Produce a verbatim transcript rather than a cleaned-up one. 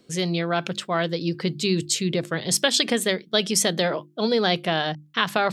in your repertoire that you could do two different, especially because they're, like you said, they're only like a half hour,